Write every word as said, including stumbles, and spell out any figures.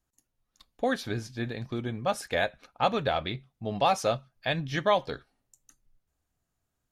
Ports visited included Muscat, Abu Dhabi, Mombasa and Gibraltar.